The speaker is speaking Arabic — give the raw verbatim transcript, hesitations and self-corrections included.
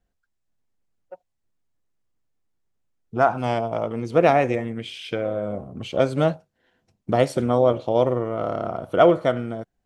لا انا بالنسبه لي عادي يعني، مش مش ازمه. بحس ان هو الحوار آه، في الاول كان